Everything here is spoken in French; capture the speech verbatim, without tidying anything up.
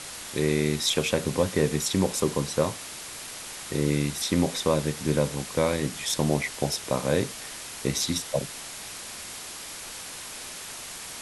Et sur chaque boîte, il y avait six morceaux comme ça. Et six morceaux avec de l'avocat et du saumon, je pense, pareil. Et six